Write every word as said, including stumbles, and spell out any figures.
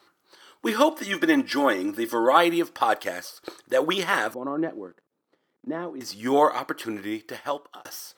We hope that you've been enjoying the variety of podcasts that we have on our network. Now is your opportunity to help us.